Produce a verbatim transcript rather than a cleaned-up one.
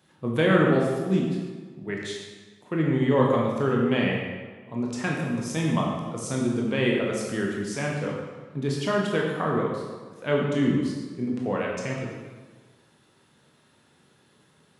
A veritable fleet, which, quitting New York on the third of May, on the tenth of the same month ascended the Bay of Espiritu Santo and discharged their cargoes, without dues, in the port at Tampa.